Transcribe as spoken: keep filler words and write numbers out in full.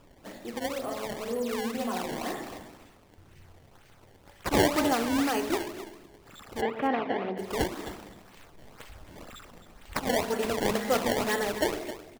ഇത് ഒരു മീഡിയം അളവാണ്. മഞ്ഞൾപ്പൊടി നന്നായിട്ട് ഇളക്കാനായിട്ട് അനുവദിക്കുക. മഞ്ഞൾപ്പൊടിയുടെ കൊടുപ്പൊക്കെ ഇടാനായിട്ട്